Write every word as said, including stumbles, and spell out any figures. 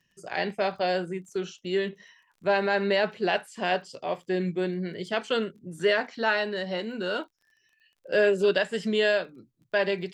Es ist einfacher, sie zu spielen, weil man mehr Platz hat auf den Bünden. Ich habe schon sehr kleine Hände, äh, sodass ich mir bei der